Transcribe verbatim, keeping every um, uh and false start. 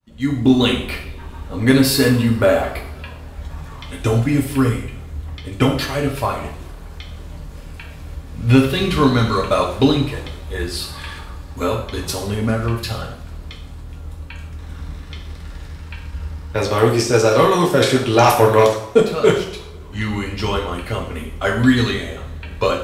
You blink, I'm gonna send you back. Now don't be afraid, and don't try to fight it. The thing to remember about blinking is, well, it's only a matter of time. As Maruki says, I don't know if I should laugh or not. Touched. You enjoy my company. I really am. But